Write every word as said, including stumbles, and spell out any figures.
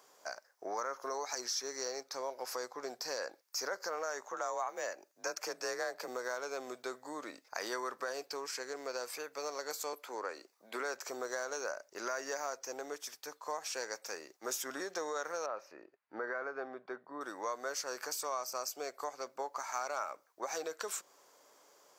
wararkuna waxay sheegayaan in toban qof ay ku dhinteen tiro kalena ay ku dhaawacmeen dadka deegaanka magaalada Muduguri ayaa warbaahinta u sheegay madaafiic badan laga soo tuuray duleedka magaalada ilaa iyo haatan ma jirto koox sheegatay mas'uuliyadda weeraradaasi magaalada Muduguri waa meesha ay ka soo aasaasmeen kooxda Boko Haram waxayna ka